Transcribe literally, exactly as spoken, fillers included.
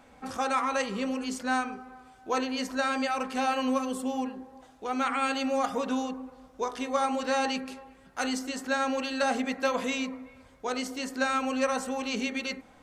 أدخل عليهم الإسلام، وللإسلام أركان وأصول ومعالم وحدود، وقوام ذلك الاستسلام لله بالتوحيد والاستسلام لرسوله بالاتباع